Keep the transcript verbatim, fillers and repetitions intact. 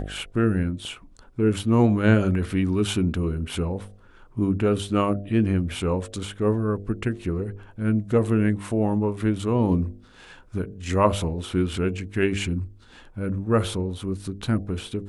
experience. There's no man, if he listen to himself, who does not in himself discover a particular and governing form of his own that jostles his education and wrestles with the tempest of